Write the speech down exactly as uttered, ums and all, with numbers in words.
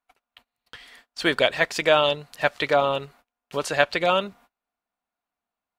So we've got hexagon, heptagon. What's a heptagon?